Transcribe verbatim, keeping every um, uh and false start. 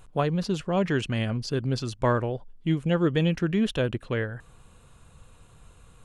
"Why, Missus Rogers, ma'am," said Missus Bartle, "you've never been introduced, I declare."